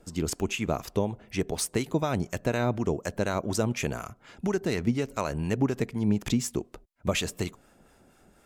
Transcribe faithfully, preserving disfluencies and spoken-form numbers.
Rozdíl spočívá v tom, že po stejkování Ethera budou Ethera uzamčená. Budete je vidět, ale nebudete k ním mít přístup. Vaše stejk...